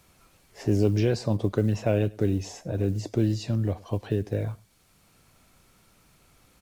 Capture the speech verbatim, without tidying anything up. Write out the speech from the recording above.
Ces objets sont au commissariat de police, à la disposition de leurs propriétaires.